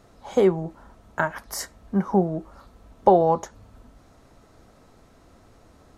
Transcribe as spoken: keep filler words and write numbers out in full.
hyw, at, nhw, bod.